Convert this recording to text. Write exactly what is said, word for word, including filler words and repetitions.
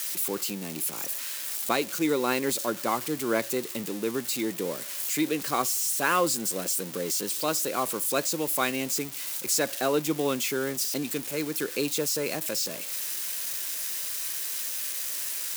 fourteen ninety-five. Bite Clear aligners are doctor-directed and delivered to your door. Treatment costs thousands less than braces, plus they offer flexible financing, accept eligible insurance, and you can pay with your H S A F S A.